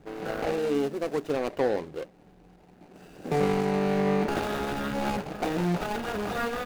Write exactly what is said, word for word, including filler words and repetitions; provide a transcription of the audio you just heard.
えー、それからこちらがトーンズ。